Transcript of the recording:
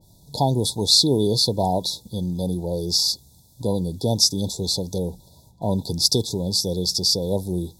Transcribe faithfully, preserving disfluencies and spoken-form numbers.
Congress were serious about, in many ways, going against the interests of their own constituents, that is to say, every